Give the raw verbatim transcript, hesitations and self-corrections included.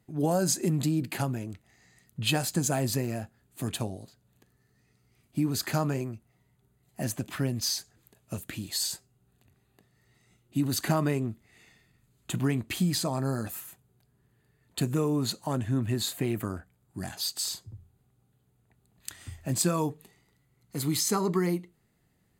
was indeed coming, just as Isaiah foretold. He was coming as the Prince of Peace. He was coming to bring peace on earth to those on whom his favor rests. And so, as we celebrate